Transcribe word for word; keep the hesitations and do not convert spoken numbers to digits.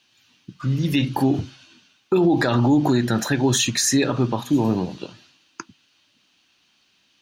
L'Iveco Eurocargo connaît un très gros succès un peu partout dans le monde.